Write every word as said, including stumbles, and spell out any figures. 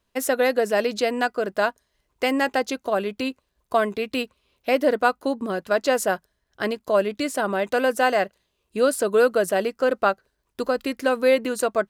हे सगळे गजाली जेन्ना करता तेन्ना ताची कॉलिटी कॉनटिटी हें धरपाक खूब म्हत्वाचें आसा आनी कॉलिटी सांबाळटलो जाल्यार ह्यो सगळ्यो गजाली करपाक तुका तितलो वेळ दिवचो पडटा.